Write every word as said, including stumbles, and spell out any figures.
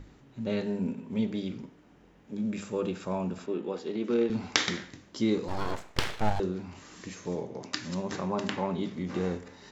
and then maybe before they found the food was edible, they kill all before you know someone found it with the